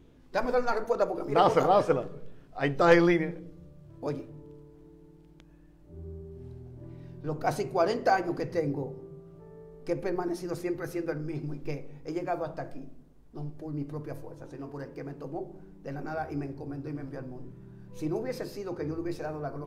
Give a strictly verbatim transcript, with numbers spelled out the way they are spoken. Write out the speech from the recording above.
Déjame dar una respuesta porque mira. Dásela, dásela. Ahí está en línea. Oye, los casi cuarenta años que tengo, que he permanecido siempre siendo el mismo y que he llegado hasta aquí, no por mi propia fuerza, sino por el que me tomó de la nada y me encomendó y me envió al mundo. Si no hubiese sido que yo le hubiese dado la gloria